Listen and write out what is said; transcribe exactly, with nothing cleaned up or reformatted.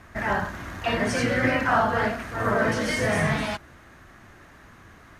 and to the republic for which it stands,